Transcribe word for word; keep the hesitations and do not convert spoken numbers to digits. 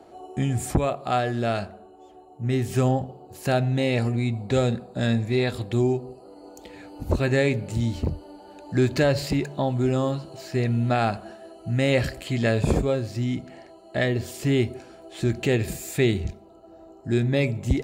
Une fois à la maison, sa mère lui donne un verre d'eau. Frédéric dit « Le taxi ambulance, c'est ma mère qui l'a choisi, elle sait ce qu'elle fait. » Le mec dit